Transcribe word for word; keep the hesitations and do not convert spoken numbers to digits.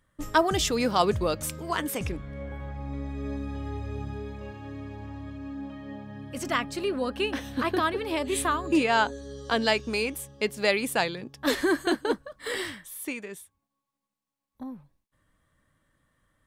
I want to show you how it works. One second. Is it actually working? I can't even hear the sound. Yeah. Unlike maids, it's very silent. See this. Oh.